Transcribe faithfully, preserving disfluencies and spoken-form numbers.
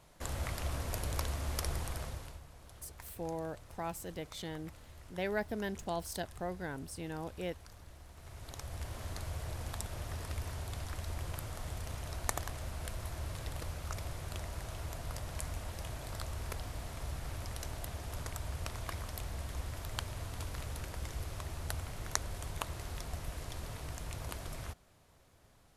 For cross addiction, they recommend twelve step programs. You know, it